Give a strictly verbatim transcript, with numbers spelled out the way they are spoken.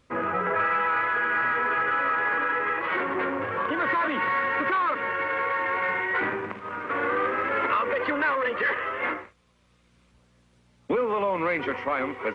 Kimasabi, look out! I'll bet you now, Ranger. Will the Lone Ranger triumph as